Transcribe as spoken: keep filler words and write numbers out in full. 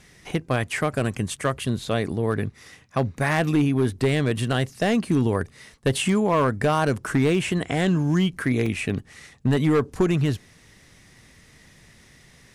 hit by a truck on a construction site, Lord, and how badly he was damaged. And I thank you, Lord, that you are a God of creation and recreation, and that you are putting his